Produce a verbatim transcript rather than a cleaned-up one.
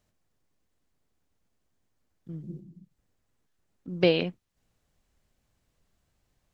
Ujú. B.